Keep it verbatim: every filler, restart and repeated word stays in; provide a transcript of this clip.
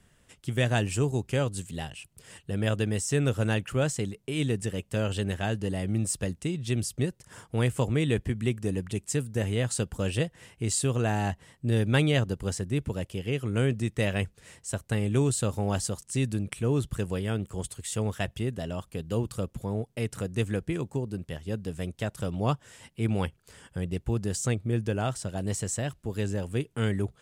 qui verra le jour au cœur du village. Le maire de Messine, Ronald Cross, et le directeur général de la municipalité, Jim Smith, ont informé le public de l'objectif derrière ce projet et sur la manière de procéder pour acquérir l'un des terrains. Certains lots seront assortis d'une clause prévoyant une construction rapide, alors que d'autres pourront être développés au cours d'une période de vingt-quatre mois et moins. Un dépôt de cinq mille dollars sera nécessaire pour réserver un lot.